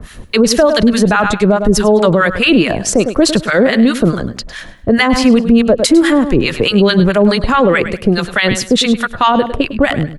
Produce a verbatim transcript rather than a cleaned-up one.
It was felt that he was about to give up his hold over Acadia, Saint Christopher, and Newfoundland, and that he would be but too happy if England would only tolerate the King of France fishing for cod at Cape Breton.